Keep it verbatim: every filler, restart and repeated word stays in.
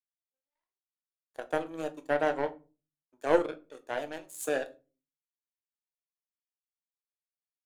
Kataluniatik harago, gaur eta hemen zer?